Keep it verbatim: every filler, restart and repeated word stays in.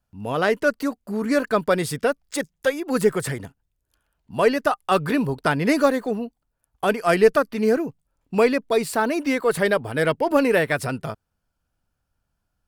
मलाई त त्यो कुरियर कम्पनीसित चित्तै बुझेको छैन। मैले त अग्रिम भुक्तानी नै गरेको हुँ अनि अहिले त तिनीहरू मैले पैसा नै दिएको छैन भनेर पो भनिरहेका छन् त।